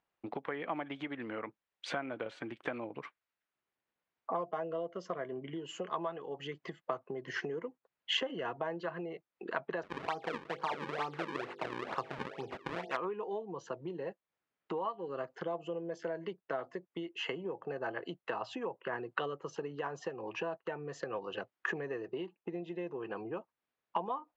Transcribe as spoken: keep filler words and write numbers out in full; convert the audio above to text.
Kupayı ama ligi bilmiyorum. Sen ne dersin? Ligde ne olur? Ama ben Galatasaraylıyım biliyorsun ama hani objektif bakmayı düşünüyorum. Şey ya bence hani ya biraz bankalıkta kaldırılandır mı? Ya öyle olmasa bile doğal olarak Trabzon'un mesela ligde artık bir şey yok, ne derler, iddiası yok. Yani Galatasaray'ı yensen olacak, yenmesen olacak. Kümede de değil, birinciliğe de oynamıyor. Ama